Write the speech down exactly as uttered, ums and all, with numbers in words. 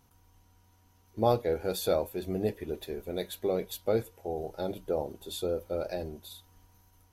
Margot herself is manipulative and exploits both Paul and Don to serve her ends.